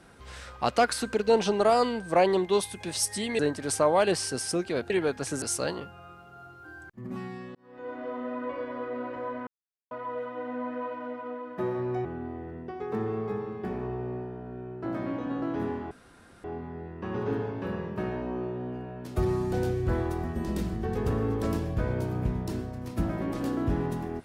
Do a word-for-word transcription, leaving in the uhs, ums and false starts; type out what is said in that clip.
А так, Super Dungeon Run в раннем доступе в Steam. Заинтересовались, все ссылки в описании. Ребята,